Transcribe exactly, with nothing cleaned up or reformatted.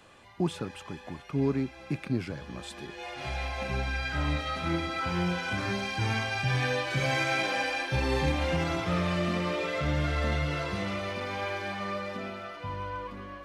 u srpskoj kulturi i književnosti.